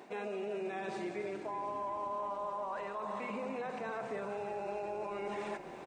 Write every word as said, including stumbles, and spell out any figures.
الناس بلقاء ربهم لكافرون